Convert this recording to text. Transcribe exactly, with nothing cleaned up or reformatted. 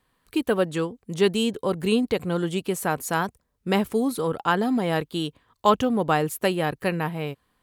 کی توجہ جدید اور گرین ٹیکنالوجی کے ساتھ ساتھ محفوظ اور اعلی معیار کی آٹو موبائلس تیار کرنا ہے ۔